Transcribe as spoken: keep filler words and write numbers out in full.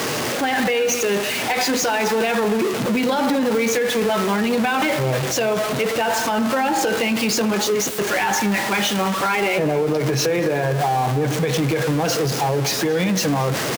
plant-based, to exercise, whatever. We, we love doing the research. We love learning about it. Right. So if that's fun for us. So thank you so much, Lisa, for asking that question on Friday. And I would like to say that um, the information you get from us is our experience and our